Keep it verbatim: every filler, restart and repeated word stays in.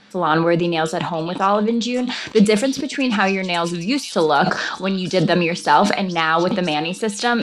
salon-worthy nails at home with Olive and June, the difference between how your nails used to look when you did them yourself and now with the Mani system